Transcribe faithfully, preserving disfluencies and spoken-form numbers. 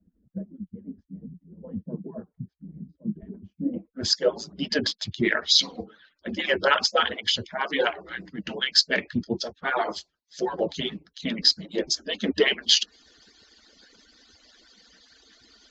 life or work experience or demonstrate the skills needed to care. So again, that's that extra caveat around we don't expect people to have formal cane, cane experience. If they can demonstrate